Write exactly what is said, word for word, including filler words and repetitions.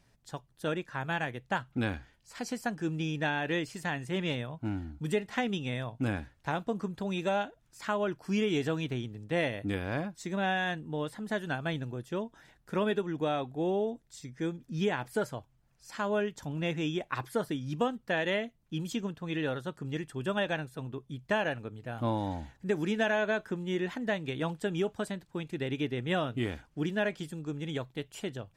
적절히 감안하겠다. 네. 사실상 금리 인하를 시사한 셈이에요. 음. 문제는 타이밍이에요. 네. 다음번 금통위가 사월 구일에 예정이 돼 있는데 네. 지금 한 뭐 삼, 사 주 남아 있는 거죠. 그럼에도 불구하고 지금 이에 앞서서 사월 정례 회의에 앞서서 이번 달에 임시금통위를 열어서 금리를 조정할 가능성도 있다라는 겁니다. 그런데 어. 우리나라가 금리를 한 단계 영 점 이오 퍼센트 포인트 내리게 되면 예. 우리나라 기준금리는 역대 최저